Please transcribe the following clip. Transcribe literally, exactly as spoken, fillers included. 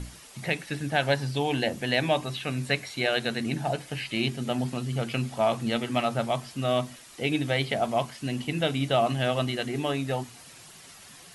Die Texte sind teilweise so belämmert, dass schon ein Sechsjähriger den Inhalt versteht und da muss man sich halt schon fragen, ja, will man als Erwachsener irgendwelche erwachsenen Kinderlieder anhören, die dann immer wieder